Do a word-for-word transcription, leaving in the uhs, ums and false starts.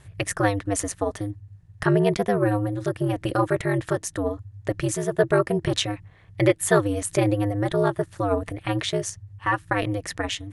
exclaimed Missus Fulton, coming into the room and looking at the overturned footstool, the pieces of the broken pitcher, and at Sylvia standing in the middle of the floor with an anxious, half-frightened expression.